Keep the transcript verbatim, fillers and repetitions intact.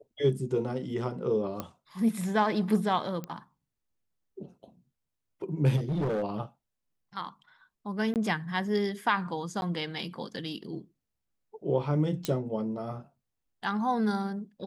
月子的那一和二啊，你只知道一不知道二吧？不没有啊。好，我跟你讲，它是法国送给美国的礼物。我还没讲完呢、然后呢，